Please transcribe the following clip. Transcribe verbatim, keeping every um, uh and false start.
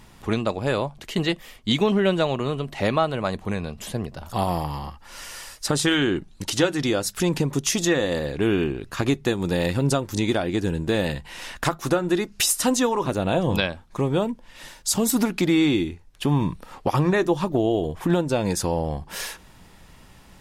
보낸다고 해요. 특히 이제 이군 훈련장으로는 좀 대만을 많이 보내는 추세입니다. 아, 사실 기자들이야 스프링 캠프 취재를 가기 때문에 현장 분위기를 알게 되는데 각 구단들이 비슷한 지역으로 가잖아요. 네. 그러면 선수들끼리 좀 왕래도 하고 훈련장에서